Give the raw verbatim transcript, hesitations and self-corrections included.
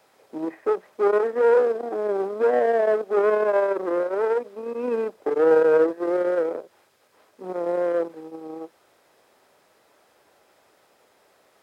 Ішов сіже я в городі поженений.